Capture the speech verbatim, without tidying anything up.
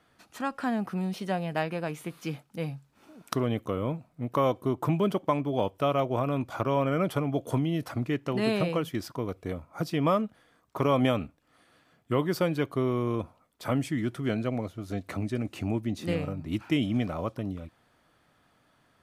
추락하는 금융시장에 날개가 있을지. 네. 그러니까요. 그러니까 그 근본적 방도가 없다라고 하는 발언에는 저는 뭐 고민이 담겨 있다고 네. 평가할 수 있을 것 같아요. 하지만 그러면 여기서 이제 그 잠시 후 유튜브 연장 방송에서 경제는 김우빈 진행을 네. 하는데 이때 이미 나왔던 이야기.